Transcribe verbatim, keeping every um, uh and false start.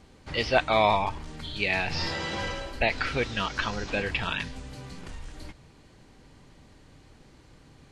Is that... oh, yes. That could not come at a better time.